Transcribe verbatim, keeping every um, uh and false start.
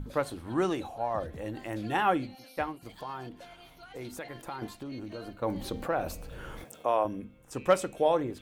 The press is really hard, and, and now you down to find a second-time student who doesn't come suppressed. Um, suppressor quality is